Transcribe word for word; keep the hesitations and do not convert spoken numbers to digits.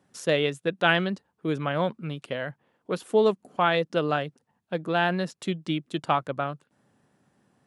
say is that Diamond, who is my only care, was full of quiet delight, a gladness too deep to talk about.